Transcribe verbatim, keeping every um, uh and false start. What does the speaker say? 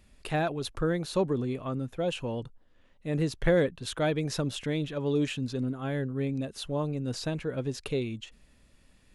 cat was purring soberly on the threshold, and his parrot describing some strange evolutions in an iron ring that swung in the center of his cage.